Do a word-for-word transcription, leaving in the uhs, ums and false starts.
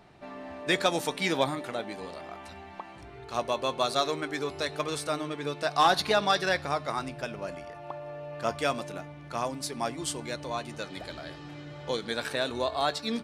देखा वो फकीर वहां खड़ा भी रो रहा था। कहा बाबा बाजारों में भी रोता है, कब्रिस्तानों में भी रोता है, आज क्या माजरा है? कहा कहानी कल वाली है। कहा क्या मतलब? कहा उनसे मायूस हो गया तो आज इधर निकल आया और मेरा ख्याल हुआ आज इन